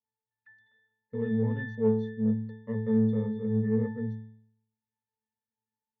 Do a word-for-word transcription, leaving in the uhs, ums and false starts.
He was born in Fort Smith, Arkansas, and grew up in